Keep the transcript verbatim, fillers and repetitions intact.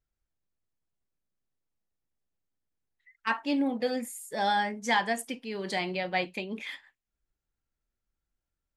आपके नूडल्स ज्यादा स्टिकी हो जाएंगे अब आई थिंक।